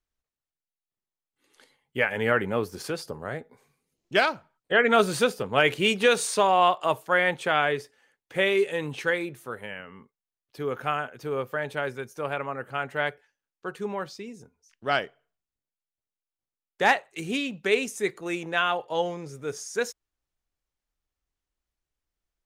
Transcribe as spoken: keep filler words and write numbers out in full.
Yeah, and he already knows the system, right? Yeah. He already knows the system. Like, he just saw a franchise pay and trade for him to a con to a franchise that still had him under contract for two more seasons. Right. That he basically now owns the system.